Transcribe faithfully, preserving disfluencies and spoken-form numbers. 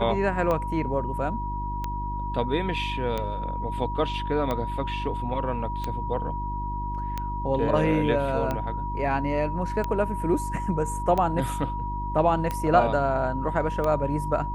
جديده حلوه كتير برضو فاهم. طب ايه مش ما بفكرش كده، ما جفكش الشوق في مره انك تسافر بره والله تلف ولا حاجه؟ يعني المشكله كلها في الفلوس بس طبعا نفسي طبعا نفسي لا اه ده نروح يا باشا بقى باريس بقى.